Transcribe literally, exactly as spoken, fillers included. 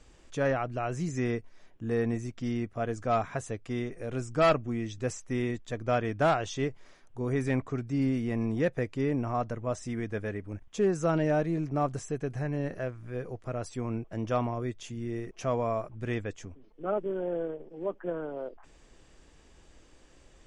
جای عبدالعزیز لنزیکی پارێزگا حەسەکێ ڕزگار بوویش دەستێ چەکدارێ داعشێ گۆ هێزên کوردی yên yepekê niha derbasî wê deverê bûn. Çi zaneyarî li nav destê te de hene ev operasyon encama wê çi yê çawa birêve çû? Navê wek